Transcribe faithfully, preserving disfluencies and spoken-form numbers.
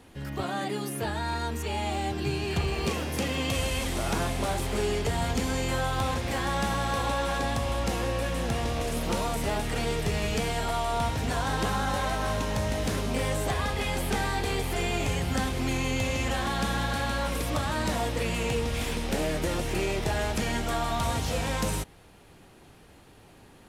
К полюсам земли ты, от Москвы до Нью-Йорка, сквозь открытые окна, без адреса летит над миром. Смотри, это крик одиночества.